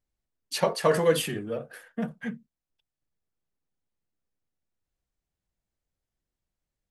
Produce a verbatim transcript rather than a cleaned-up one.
敲敲出个曲子。